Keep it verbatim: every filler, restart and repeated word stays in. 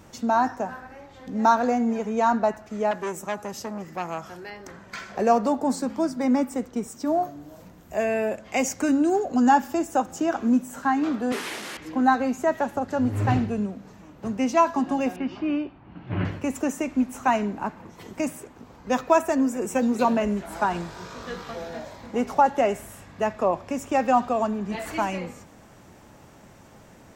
Shmat, Marlène Myriam Batpia Bezrat Hashem Itbarach. Alors donc on se pose Bémet cette question, euh, est-ce que nous on a fait sortir Mitzrayim de, est-ce qu'on a réussi à faire sortir Mitzrayim de nous? Donc déjà quand on réfléchit, qu'est-ce que c'est que Mitzrayim? Vers quoi ça nous, ça nous emmène Mitzrayim? L'étroitesse, d'accord. Qu'est-ce qu'il y avait encore en Mitzrayim?